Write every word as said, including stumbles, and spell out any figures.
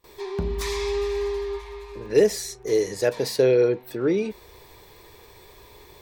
This is episode three.